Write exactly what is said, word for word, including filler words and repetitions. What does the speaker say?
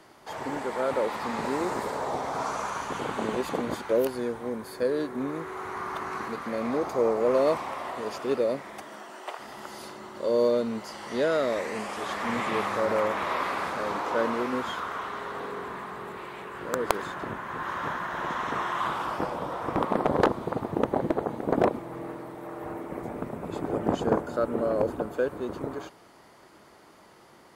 Ich bin gerade auf dem Weg in Richtung Stausee Hohenfelden mit meinem Motorroller. Hier steht er. Und ja, und ich genieße jetzt gerade ein klein wenig Aussicht. Ich bin mich gerade mal auf dem Feldweg hingestellt.